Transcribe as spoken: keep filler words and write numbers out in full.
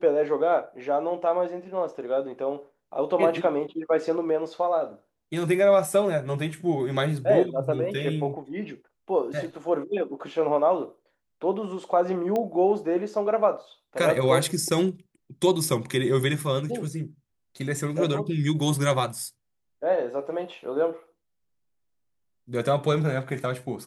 Pelé jogar, já não tá mais entre nós, tá ligado? Então, automaticamente ele vai sendo menos falado. E não tem gravação, né? Não tem, tipo, imagens É, boas, não exatamente, é tem. pouco vídeo. Pô, se É. tu for ver o Cristiano Ronaldo, todos os quase mil gols dele são gravados, tá Cara, ligado? eu acho Todos. que são. Todos são, porque ele- eu vi ele falando que, tipo Sim, assim, que ele é ser um são jogador com todos. mil gols gravados. É, exatamente, eu lembro. Deu até uma polêmica na época que ele tava, tipo,